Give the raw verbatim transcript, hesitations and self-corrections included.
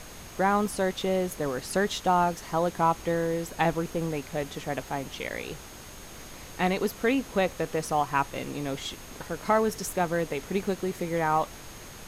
ground searches, there were search dogs, helicopters, everything they could to try to find Sherry. And it was pretty quick that this all happened. You know, she, her car was discovered. They pretty quickly figured out